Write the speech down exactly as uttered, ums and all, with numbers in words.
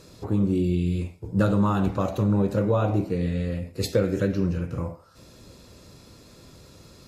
Quindi da domani partono nuovi traguardi che, che spero di raggiungere però.